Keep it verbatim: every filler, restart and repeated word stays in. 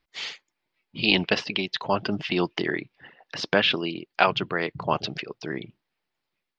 He investigates quantum field theory, especially algebraic quantum field theory.